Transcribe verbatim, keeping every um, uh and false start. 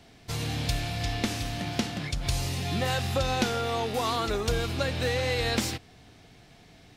Never wanna live like this.